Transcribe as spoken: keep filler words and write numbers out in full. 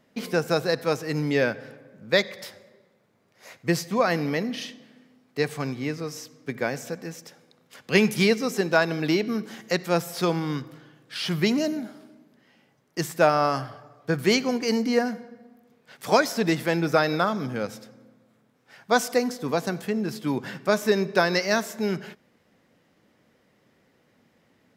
Nicht, dass das etwas in mir weckt. Bist du ein Mensch, der von Jesus begeistert ist? Bringt Jesus in deinem Leben etwas zum Schwingen? Ist da Bewegung in dir? Freust du dich, wenn du seinen Namen hörst? Was denkst du? Was empfindest du? Was sind deine ersten